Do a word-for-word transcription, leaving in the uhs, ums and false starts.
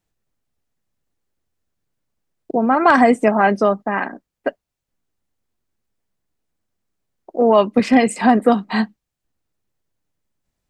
我妈妈很喜欢做饭，我不是很喜欢做饭。